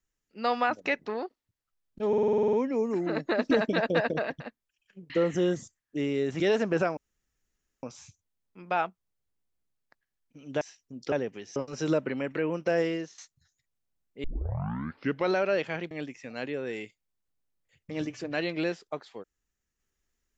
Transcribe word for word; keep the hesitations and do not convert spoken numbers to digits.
No más que tú. No, no, no. Entonces, eh, si quieres empezamos. Va. Da- Dale, pues. Entonces la primera pregunta es, eh, ¿qué palabra de Harry en el diccionario de, en el diccionario inglés Oxford?